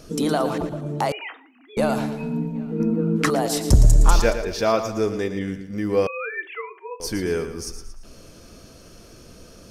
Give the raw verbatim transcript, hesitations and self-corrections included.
D-Lo, I, yeah, clutch. Shout, shout out to them, their new, new, uh, two M's.